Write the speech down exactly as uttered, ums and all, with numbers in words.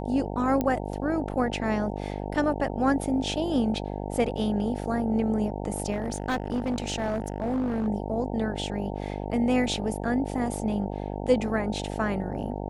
"You are wet through, poor child. Come up at once and change," said Amy, flying nimbly up the stairs, up even to Charlotte's own room, the old nursery, and there she was unfastening the drenched finery.